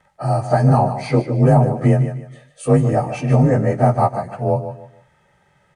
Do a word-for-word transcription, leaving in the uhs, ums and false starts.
呃烦恼是无量无边，所以啊是永远没办法摆脱。